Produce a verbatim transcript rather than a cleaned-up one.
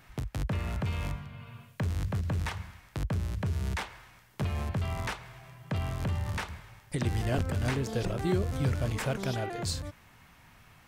Eliminar canales de radio y organizar canales.